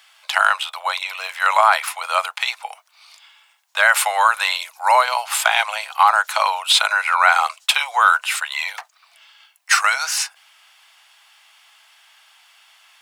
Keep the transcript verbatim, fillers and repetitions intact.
in terms of the way you live your life with other people. Therefore, the Royal Family Honor Code centers around two words for you: truth